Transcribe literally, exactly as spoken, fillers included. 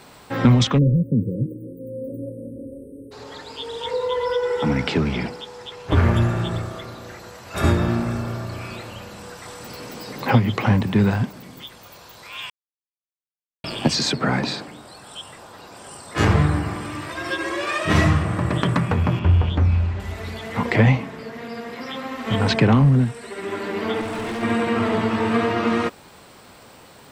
And what's going to happen, Joe? I'm going to kill you. How do you plan to do that? That's a surprise. Okay. Then let's get on with it.